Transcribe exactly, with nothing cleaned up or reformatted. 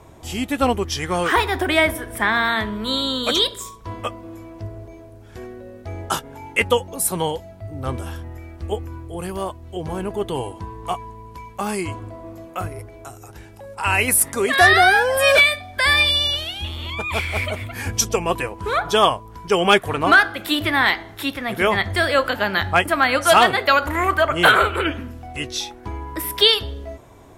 聞いてたのと違う。はい、じゃあとりあえずさんにいち。ああえっとそのなんだお俺はお前のことをあ愛愛あアイス食いたいな。ちょっと待てよ。じゃあじゃあお前これな。待って聞いてない聞いてない聞いてない。ちょっとよくわかんない。はい、ちょっと待ってよくわかんないって。さんにいち好き。